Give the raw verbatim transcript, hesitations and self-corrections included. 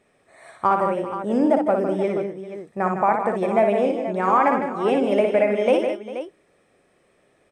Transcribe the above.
ஆகவே இந்த பகுதியில் நாம் பார்த்தது என்னவெனில் ஞானம் ஏன் நிலை பெறவில்லை?